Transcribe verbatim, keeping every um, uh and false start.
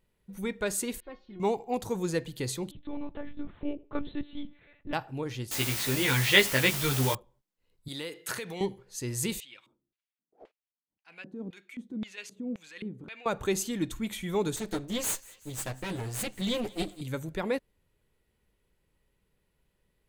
Vous pouvez passer facilement entre vos applications qui tournent en tâche de fond, comme ceci. Là, moi j'ai sélectionné un geste avec deux doigts. Il est très bon, c'est Zephyr. Amateur de customisation, vous allez vraiment apprécier le tweak suivant de ce top dix. Il s'appelle Zeppelin et il va vous permettre